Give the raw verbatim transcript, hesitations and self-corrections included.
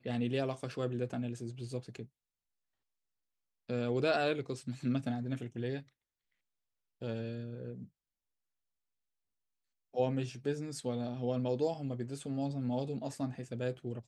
يعني ليه علاقة شوية بالداتا اناليسيس بالظبط كده. آه وده أقل قسم مثلا عندنا في الكلية. آه هو مش بيزنس ولا هو الموضوع، هم بيدرسوا معظم موادهم أصلا حسابات ورقم